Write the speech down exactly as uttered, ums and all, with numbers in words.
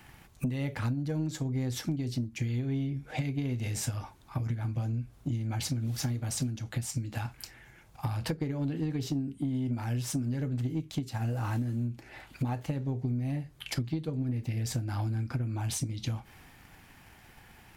내 감정 속에 숨겨진 죄의 회개에 대해서 우리가 한번 이 말씀을 묵상해 봤으면 좋겠습니다. 아, 특별히 오늘 읽으신 이 말씀은 여러분들이 익히 잘 아는 마태복음의 주기도문에 대해서 나오는 그런 말씀이죠.